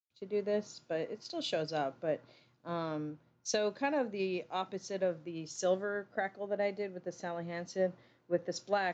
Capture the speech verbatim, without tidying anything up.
to do this, but it still shows up. But um, so kind of the opposite of the silver crackle that I did with the Sally Hansen. With this black,